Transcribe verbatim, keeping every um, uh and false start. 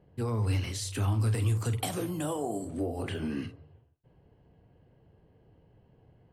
Your will is stronger than you could ever know, Warden.